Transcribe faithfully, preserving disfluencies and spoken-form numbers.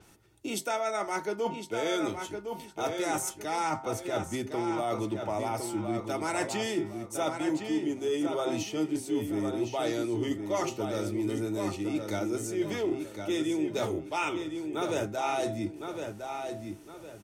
Estava na marca do pênalti. Até as carpas que habitam o lago do Palácio do Itamaraty sabiam que o mineiro Alexandre Silveira e o baiano Rui Costa das Minas Energia e Casa Civil queriam derrubá-lo. Na verdade, na verdade, na verdade.